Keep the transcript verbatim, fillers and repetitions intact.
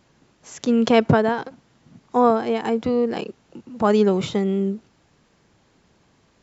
skincare product oh ya I do like body lotion